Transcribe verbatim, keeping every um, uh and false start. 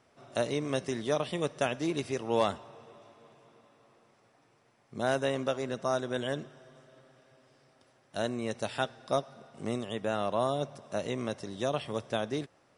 أئمة الجرح والتعديل في الرواة. ماذا ينبغي لطالب العلم؟ أن يتحقق من عبارات أئمة الجرح والتعديل